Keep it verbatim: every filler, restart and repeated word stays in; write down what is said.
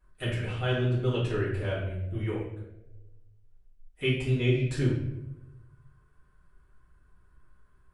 Entered Highland Military Academy, New York. eighteen eighty-two.